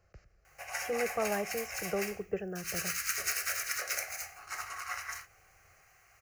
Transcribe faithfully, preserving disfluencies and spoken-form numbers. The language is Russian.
Семипалатинск, дом губернатора.